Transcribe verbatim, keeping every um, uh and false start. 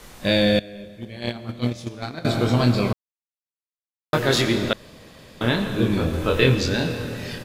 Eh, primer amb Antoni Siurana, després amb Àngel Roig. Fa quasi vint anys, eh? Fa temps, eh?